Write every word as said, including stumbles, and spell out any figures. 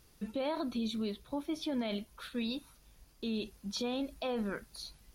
Le père des joueuses professionnelles Chris est Jane Evert.